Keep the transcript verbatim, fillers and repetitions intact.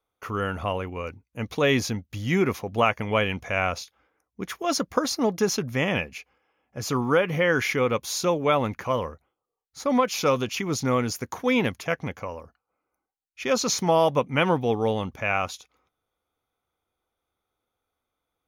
career in Hollywood and plays in beautiful black and white in past, which was a personal disadvantage, as her red hair showed up so well in color, so much so that she was known as the Queen of Technicolor. She has a small but memorable role in Past,